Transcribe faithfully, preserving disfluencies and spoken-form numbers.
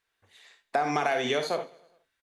Tan maravilloso